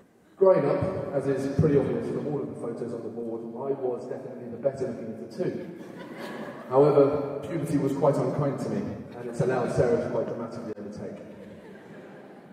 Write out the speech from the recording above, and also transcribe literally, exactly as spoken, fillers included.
Growing up, as is pretty obvious from all of the photos on the board, I was definitely the better looking of the two. However, puberty was quite unkind to me, and it's allowed Sarah to quite dramatically overtake.